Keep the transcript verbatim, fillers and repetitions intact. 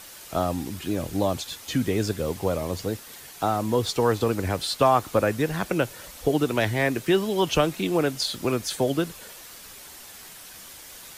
um, you know, launched two days ago, quite honestly. Um, most stores don't even have stock, but I did happen to hold it in my hand. It feels a little chunky when it's when it's folded.